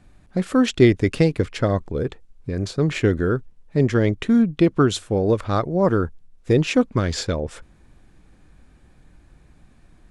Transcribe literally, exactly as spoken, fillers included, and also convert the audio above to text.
I first ate the cake of chocolate, then some sugar, and drank two dippers full of hot water, then shook myself.